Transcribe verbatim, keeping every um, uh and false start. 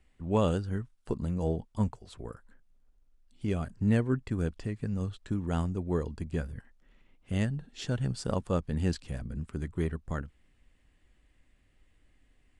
It was her footling old uncle's work. He ought never to have taken those two round the world together, and shut himself up in his cabin for the greater part of